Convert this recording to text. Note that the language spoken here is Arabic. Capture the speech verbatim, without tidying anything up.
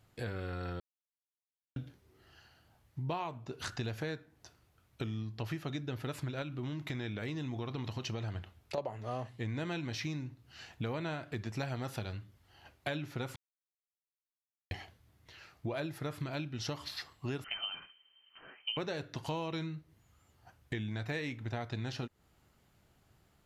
بعض اختلافات الطفيفه جدا في رسم القلب ممكن العين المجرده ما تاخدش بالها منها طبعا. اه انما الماشين لو انا اديت لها مثلا ألف رسم وألف رسم قلب لشخص غير، بدأت تقارن النتائج بتاعه النشا